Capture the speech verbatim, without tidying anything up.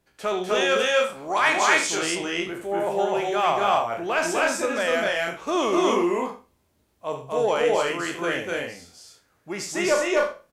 to live, to live righteously, righteously before, before a holy, holy God. God. Blessed, Blessed is the man, man who, who avoids, avoids three, three things. things. We see, we a, see a